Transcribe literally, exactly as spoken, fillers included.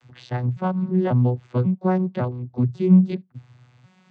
Sản phẩm là một phần quan trọng của chiến dịch.